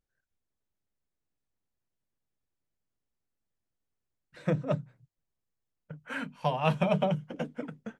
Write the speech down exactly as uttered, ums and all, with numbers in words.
好啊，